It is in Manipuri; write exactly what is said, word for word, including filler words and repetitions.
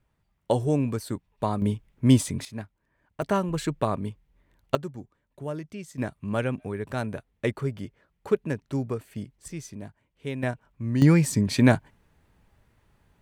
ꯑꯍꯣꯡꯕꯁꯨ ꯄꯥꯝꯃꯤ ꯃꯤꯁꯤꯡꯁꯤꯅ ꯑꯇꯥꯡꯕꯁꯨ ꯄꯥꯝꯃꯤ ꯑꯗꯨꯕꯨ ꯀ꯭ꯋꯥꯂꯤꯇꯤꯁꯤꯅ ꯃꯔꯝ ꯑꯣꯏꯔꯀꯥꯟꯗ ꯑꯩꯈꯣꯏꯒꯤ ꯈꯨꯠꯅ ꯇꯨꯕ ꯐꯤ ꯁꯤꯁꯤꯅ ꯍꯦꯟꯅ ꯃꯤꯑꯣꯏꯁꯤꯡꯁꯤꯅ